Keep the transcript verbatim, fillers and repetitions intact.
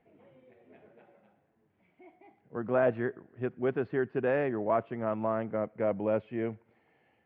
We're glad you're with us here today. You're watching online. God, God bless you.